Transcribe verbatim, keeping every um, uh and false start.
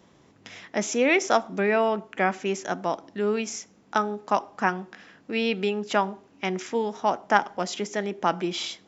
a series of biographies about Louis Ng Kok Kwang Wee Beng Chong and Foo Hong Tatt was recently published